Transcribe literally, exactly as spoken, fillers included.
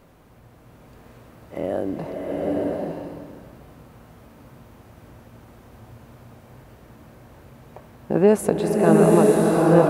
And now this, I just kind of, I'm going to lift